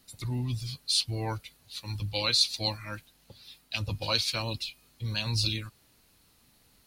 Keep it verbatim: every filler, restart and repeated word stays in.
drew the sword from the boy's forehead, and the boy felt immensely.